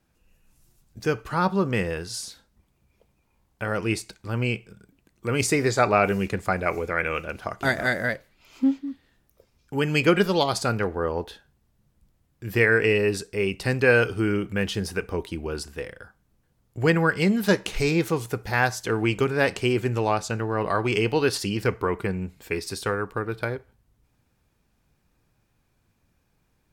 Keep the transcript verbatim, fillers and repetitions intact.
The problem is, or at least let me let me say this out loud and we can find out whether I know what I'm talking all right, about. All right, all right, all right. When we go to the Lost Underworld, there is a Tenda who mentions that Pokey was there. When we're in the Cave of the Past, or we go to that cave in the Lost Underworld, are we able to see the broken Face Distorter prototype?